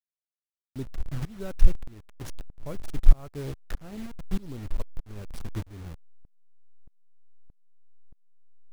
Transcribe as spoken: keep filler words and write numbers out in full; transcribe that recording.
Mit dieser Technik ist heutzutage keine Blumenpotten mehr zu gewinnen.